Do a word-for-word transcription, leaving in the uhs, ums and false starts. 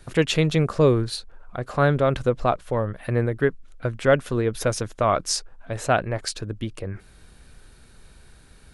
After changing clothes, I climbed onto the platform, and in the grip of dreadfully obsessive thoughts, I sat next to the beacon.